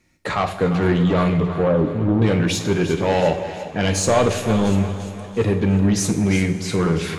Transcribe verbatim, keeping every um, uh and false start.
Kafka very young before I really understood it at all. And I saw the film. It had been recently sort of